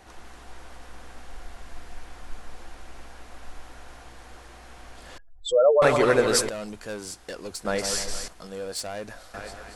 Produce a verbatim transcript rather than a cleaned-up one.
So I don't want to get rid of the stone because it looks nice on the other side.